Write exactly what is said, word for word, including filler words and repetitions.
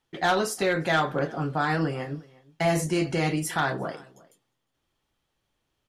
Alistair Galbraith on violin, as did Daddy's Highway.